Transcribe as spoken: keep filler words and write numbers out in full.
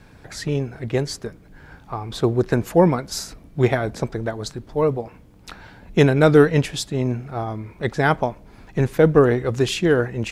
vaccine against it. Um, so within four months, we had something that was deployable. In another interesting um, example, in February of this year in